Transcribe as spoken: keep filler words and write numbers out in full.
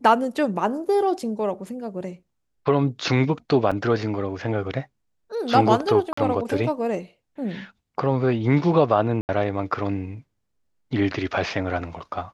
나는 좀 만들어진 거라고 생각을 해. 그럼 중국도 만들어진 거라고 생각을 해? 응, 나 중국도 만들어진 그런 거라고 것들이? 생각을 해. 응. 그럼 왜 인구가 많은 나라에만 그런 일들이 발생을 하는 걸까?